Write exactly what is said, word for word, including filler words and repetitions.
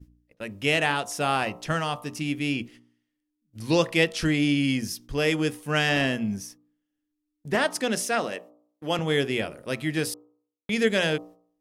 Like, get outside, turn off the T V, look at trees, play with friends. That's going to sell it one way or the other. Like, you're just either going to